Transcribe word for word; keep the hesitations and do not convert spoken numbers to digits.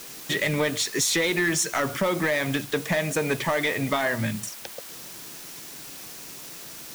in which shaders are programmed depends on the target environment.